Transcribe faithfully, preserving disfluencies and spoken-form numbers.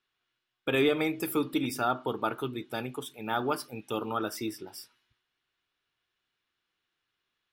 Previamente fue utilizada por barcos británicos en aguas en torno a las islas.